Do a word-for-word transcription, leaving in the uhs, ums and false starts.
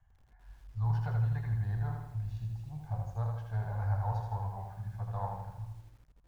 So stabile Gewebe wie Chitinpanzer stellen eine Herausforderung für die Verdauung dar.